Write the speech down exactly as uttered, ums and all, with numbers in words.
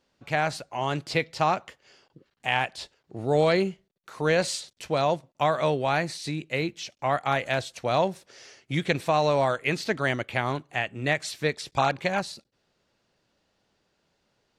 podcast on TikTok at Roy Chris twelve, R O Y C H R I S twelve. You can follow our Instagram account at Next Fix Podcast.